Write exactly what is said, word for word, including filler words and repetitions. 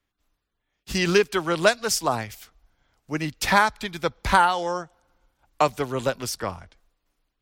He lived a relentless life when he tapped into the power of the relentless God.